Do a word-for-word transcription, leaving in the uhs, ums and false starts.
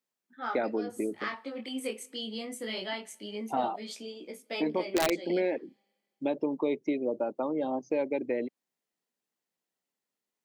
हाँ, क्या बिकॉज़ बोलती हो तुम? एक्टिविटीज़ एक्सपीरियंस रहेगा, एक्सपीरियंस में हाँ, ऑब्वियसली स्पेंड देखो करना फ्लाइट चाहिए। में मैं तुमको एक चीज़ बताता हूँ, यहाँ से अगर दिल्ली